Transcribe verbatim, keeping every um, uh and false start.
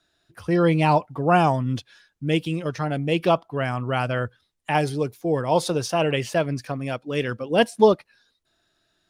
clearing out ground, making or trying to make up ground rather as we look forward. Also, the Saturday sevens coming up later, but let's look